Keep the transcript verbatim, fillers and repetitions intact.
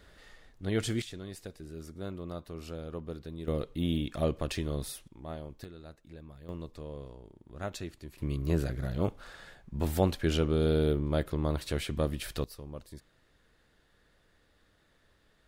No i oczywiście, no niestety, ze względu na to, że Robert De Niro i Al Pacino mają tyle lat, ile mają, no to raczej w tym filmie nie zagrają, bo wątpię, żeby Michael Mann chciał się bawić w to, co Martin